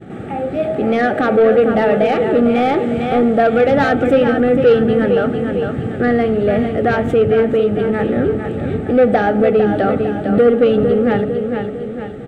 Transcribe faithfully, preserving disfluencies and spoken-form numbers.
പിന്നെ കബോർഡ് ഉണ്ട് അവിടെ. പിന്നെ എന്താ ഇവിടെ ദാത്ത് ചെയ്തിരുന്ന ഒരു പെയിന്റിങ് ഉണ്ടോ നല്ലല്ലേ, ദാത്ത് ചെയ്ത പെയിന്റിങ് ആണ്. പിന്നെ ദാ ഇവിടെ ഉണ്ടോ ഇതൊരു പെയിന്റിങ് ആണ്.